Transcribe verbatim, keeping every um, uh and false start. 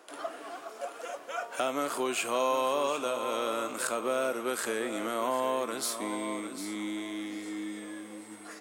همه خوشحالن خبر به خیمه آرسی.